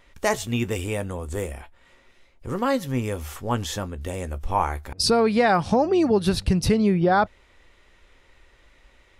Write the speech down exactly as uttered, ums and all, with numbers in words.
That's neither here nor there. It reminds me of one summer day in the park. So yeah, homie will just continue yap.